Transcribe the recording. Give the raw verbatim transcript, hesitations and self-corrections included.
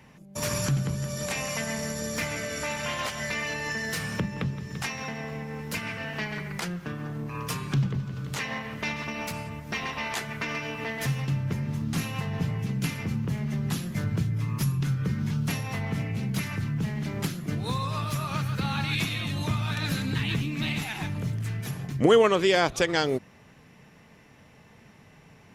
Muy buenos días, tengan